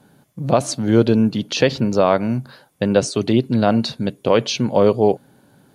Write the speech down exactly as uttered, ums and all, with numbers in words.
Was würden die Tschechen sagen, wenn das Sudetenland mit deutschem Euro